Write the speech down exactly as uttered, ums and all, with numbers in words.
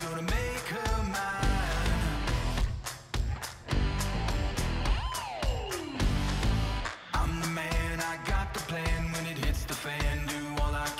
gonna make her mine. I'm the man, I got the plan. When it hits the fan, do all I